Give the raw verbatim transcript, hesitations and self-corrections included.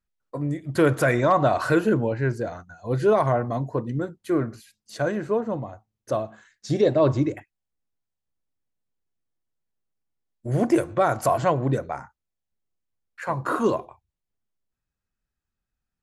嗯你对怎样的衡水模式是怎样的？我知道还是蛮苦的，你们就是详细说说嘛。早几点到几点？五点半，早上五点半上课。